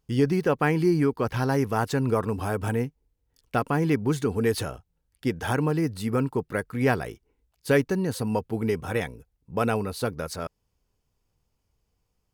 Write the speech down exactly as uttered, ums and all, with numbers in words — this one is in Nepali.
यदि तपाईँले यो कथालाई वाचन गर्नुभयो भने तपाईँले बुझ्नुहुनेछ कि धर्मले जीवनको प्रक्रियालाई चैतन्यसम्म पुग्ने भर्याङ बनाउन सक्दछ।